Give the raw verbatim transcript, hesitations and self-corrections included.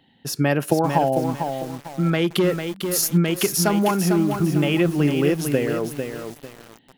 this metaphor, this metaphor home, home, make it, make it, make it someone, make it someone who, who natively lives there. there.